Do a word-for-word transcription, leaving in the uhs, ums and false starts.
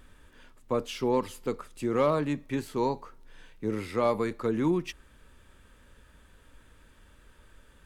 В подшерсток втирали песок и ржавый колюч.